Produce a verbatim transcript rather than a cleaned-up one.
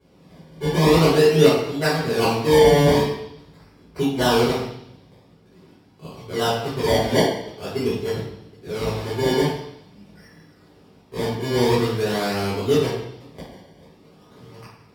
Cái tôi là dễ được, chúng ta có thể làm cái kinh đầu này, làm cái tổ hợp ở cái đường này, làm cái vô này, làm cái vô này là một nước này.